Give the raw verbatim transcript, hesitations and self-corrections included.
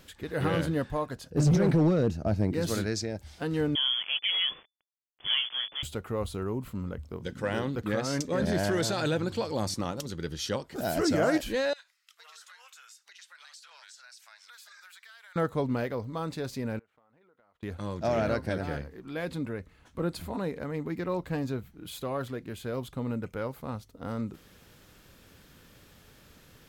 Just get your hands yeah. in your pockets. It's a drink of word, I think, yes. is what it is, yeah. And you're just across the road from like the, the Crown. The, the yes. Crown. Well, yeah. You threw us out at eleven o'clock last night. That was a bit of a shock. Yeah, threw you right. out? Yeah. We just went, we just went next door, so that's fine. Listen, there's a guy down there called Michael, Manchester United fan. He'll look after you. Oh, all right, okay, okay. Uh, legendary. But it's funny. I mean, we get all kinds of stars like yourselves coming into Belfast, and